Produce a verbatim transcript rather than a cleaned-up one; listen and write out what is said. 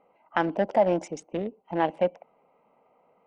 Amb tot cal insistir en el fet